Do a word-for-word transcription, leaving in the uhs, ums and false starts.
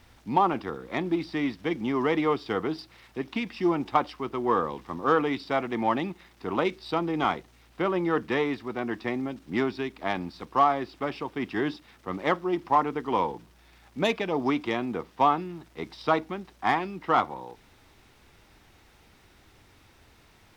Monitor, N B C's big new radio service that keeps you in touch with the world from early Saturday morning to late Sunday night, filling your days with entertainment, music, and surprise special features from every part of the globe. Make it a weekend of fun, excitement, and travel.